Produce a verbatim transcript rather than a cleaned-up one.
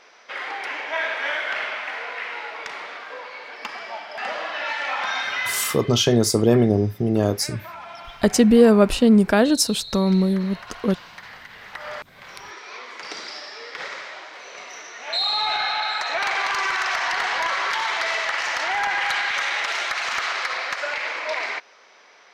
Отношения со временем меняются. А тебе вообще не кажется, что мы вот...